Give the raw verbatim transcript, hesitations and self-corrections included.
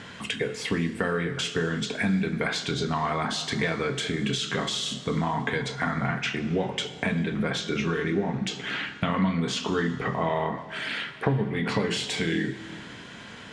to get three very experienced end investors in I L S together to discuss the market and actually what end investors really want. Now, among this group are probably close to